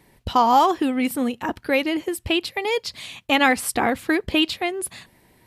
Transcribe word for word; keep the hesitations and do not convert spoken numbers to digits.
Paul, who recently upgraded his patronage, and our Starfruit patrons